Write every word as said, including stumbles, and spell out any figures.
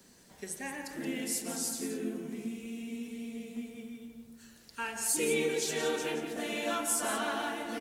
'Cause that's Christmas to me. I see the children play outside.